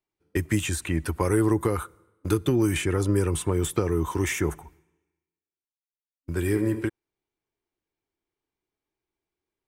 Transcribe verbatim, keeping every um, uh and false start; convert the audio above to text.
эпические топоры в руках, да туловище размером с мою старую хрущевку. Древний